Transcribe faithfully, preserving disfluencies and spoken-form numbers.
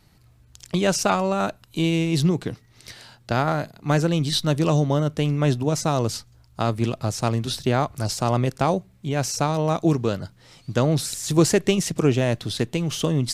e a sala e, snooker. Tá? Mas além disso, na Vila Romana tem mais duas salas. A, vila, a sala industrial, a sala metal e a sala urbana. Então, se você tem esse projeto, você tem um sonho de